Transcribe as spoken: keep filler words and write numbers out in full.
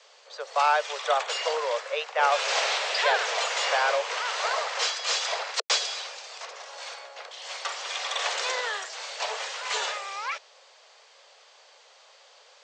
So five will drop a total of eight thousand deaths in this battle.